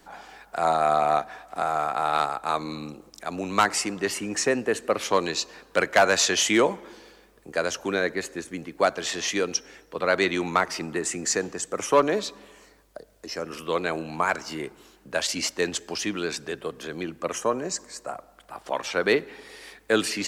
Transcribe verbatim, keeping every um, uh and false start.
eh, eh, amb, amb un màxim de cinc-centes persones per cada sessió. En cadascuna d'aquestes vint-i-quatre sessions podrà haver-hi un màxim de cinc-centes persones. Això ens dona un marge d'assistents possibles de dotze mil persones, que està, està força bé. El sistema